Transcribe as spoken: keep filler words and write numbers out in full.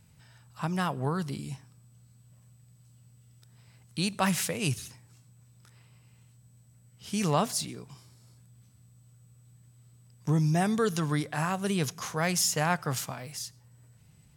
I'm not worthy. Eat by faith. He loves you. Remember the reality of Christ's sacrifice.